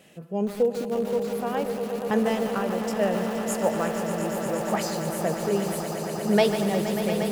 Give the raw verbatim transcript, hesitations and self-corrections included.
one forty, one forty-five, and then I will turn spotlight on you for your questions. So please make a note of things.